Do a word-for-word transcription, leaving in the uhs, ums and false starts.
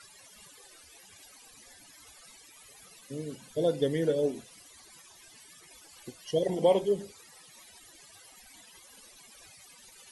مم. بلد جميلة أوي. شرم برضو.